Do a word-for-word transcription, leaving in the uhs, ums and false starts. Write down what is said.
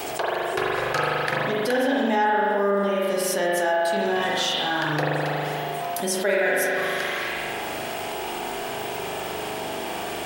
It doesn't matter horribly if this sets up too much. Um, this fragrance